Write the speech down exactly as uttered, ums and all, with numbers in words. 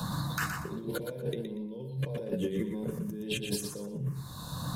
O cara tem um novo paradigma de gestão